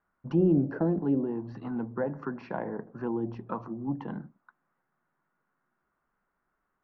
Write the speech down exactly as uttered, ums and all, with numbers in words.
Dean currently lives in the Bedfordshire village of Wootton.